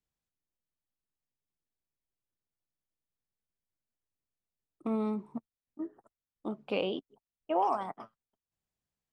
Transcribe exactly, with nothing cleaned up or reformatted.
Ujú. Ok. Qué buena.